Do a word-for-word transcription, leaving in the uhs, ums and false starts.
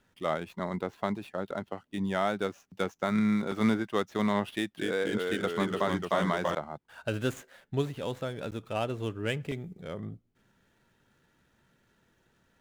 gleich, ne? Und das fand ich halt einfach genial, dass dass dann, äh, so 'ne Situation auch steht äh, entsteht, dass man quasi zwei Meister hat. Also, das muss ich auch sagen, also grade so Ranking, ähm